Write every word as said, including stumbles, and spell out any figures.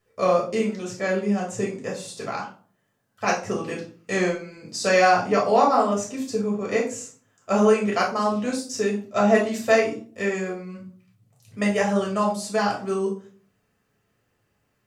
og engelsk, og alle de her ting. Jeg synes, det var ret kedeligt. Øhm, så jeg, jeg overvejede at skifte til H H X, og havde egentlig ret meget lyst til at have de fag. Øhm, men jeg havde enormt svært ved